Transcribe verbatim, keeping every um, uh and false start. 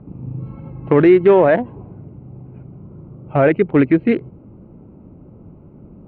थोड़ी जो है हल्की फुल्की सी